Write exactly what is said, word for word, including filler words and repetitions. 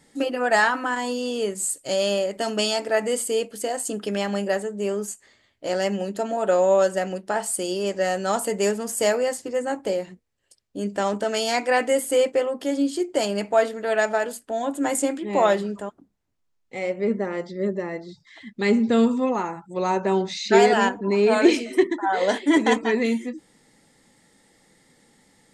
melhorar, mas é, também agradecer por ser assim, porque minha mãe, graças a Deus, ela é muito amorosa, é muito parceira. Nossa, é Deus no céu e as filhas na terra. Então, também é agradecer pelo que a gente tem, né? Pode melhorar vários pontos, mas sempre pode. É, Então, é verdade, verdade. Mas então eu vou lá, vou lá dar um vai cheiro lá, outra hora a nele gente se fala. e depois a gente se